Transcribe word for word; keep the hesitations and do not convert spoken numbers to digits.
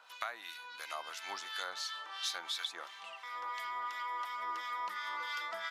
Espai de noves músiques, sensacions.